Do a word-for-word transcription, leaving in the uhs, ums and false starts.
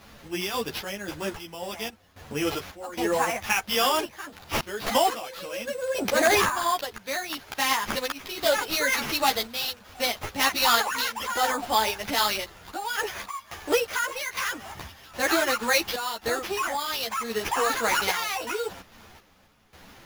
Leo, the trainer, is Lindsay Mulligan. Leo's a four-year-old okay, Papillon. Very small dog, Shalane. Very small, but very fast. And when you see those ears, you see why the name fits. Papillon means butterfly in Italian. Go on. Lee, come here, come. They're doing a great job. They're flying through this course right now.